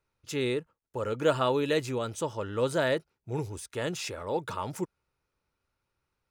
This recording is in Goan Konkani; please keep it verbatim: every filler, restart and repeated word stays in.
चेर परग्रहावयल्या जिवांचो हल्लो जायत म्हूण हुस्क्यान शेळो घाम फुट्टा.